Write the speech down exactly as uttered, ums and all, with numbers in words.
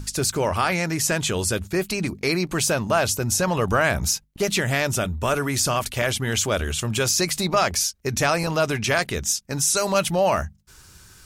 to score high-end essentials at fifty to eighty percent less than similar brands. Get your hands on buttery soft cashmere sweaters from just sixty bucks, Italian leather jackets, and so much more.